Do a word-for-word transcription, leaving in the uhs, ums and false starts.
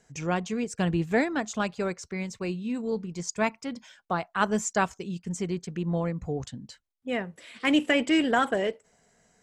drudgery. It's going to be very much like your experience where you will be distracted by other stuff that you consider to be more important. Yeah. And if they do love it,